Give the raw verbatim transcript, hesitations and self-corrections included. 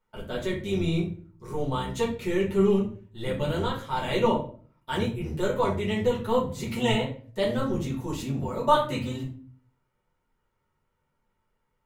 भारताच्या टिमीन रोमांचक खेळ खेळून लेबननाक हारयलो आनी इंटरकॉन्टिनेंटल कप जिखलें तेन्ना म्हजी खोशी मळबाक तेंकीली.